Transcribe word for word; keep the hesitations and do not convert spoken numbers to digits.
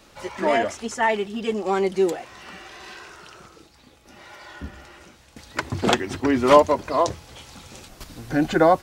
Max decided he didn't want to do it. I can squeeze it off up top, pinch it off.